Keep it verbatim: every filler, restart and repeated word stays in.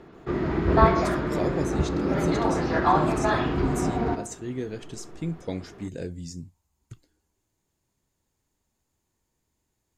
Aus Verbrauchersicht hat sich das Herkunftsprinzip als regelrechtes Ping-Pong-Spiel erwiesen.